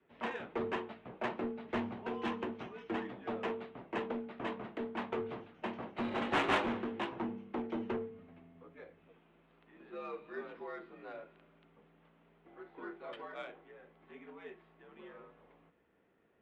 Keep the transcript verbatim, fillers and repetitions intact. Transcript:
So, first chorus and that. First chorus, that part? Alright, take it away, Studio.